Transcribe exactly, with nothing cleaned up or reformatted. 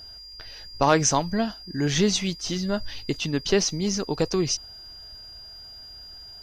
Par exemple, le jésuitisme est une pièce mise au catholicisme.